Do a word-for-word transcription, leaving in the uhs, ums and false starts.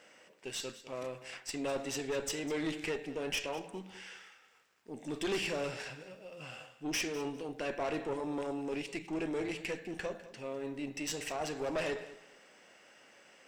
Deshalb äh, sind auch diese W R C-Möglichkeiten da entstanden. Und natürlich, äh, Wushu und, und Thai Baribo haben, haben richtig gute Möglichkeiten gehabt. Äh, in, in dieser Phase waren wir halt